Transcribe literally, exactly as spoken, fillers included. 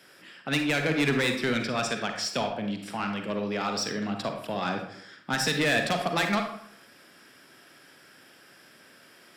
I think yeah, I got you to read through until I said like stop, and you'd finally got all the artists that are in my top five. I said yeah, top five, like not